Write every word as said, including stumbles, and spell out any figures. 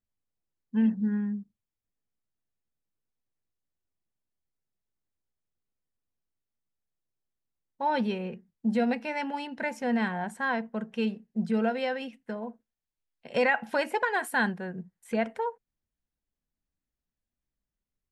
Ujú. Oye, yo me quedé muy impresionada, ¿sabes? Porque yo lo había visto, era, fue Semana Santa, ¿cierto?